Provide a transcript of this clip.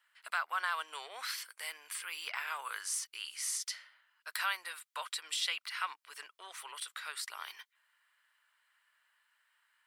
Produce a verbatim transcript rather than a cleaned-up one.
About one hour north, then three hours east. A kind of bottom-shaped hump with an awful lot of coastline.